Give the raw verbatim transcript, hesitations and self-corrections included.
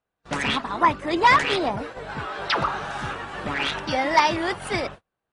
他把外壳压扁。原来如此。